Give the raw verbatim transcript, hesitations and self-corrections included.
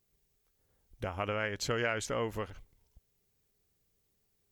Daar hadden wij het zojuist over.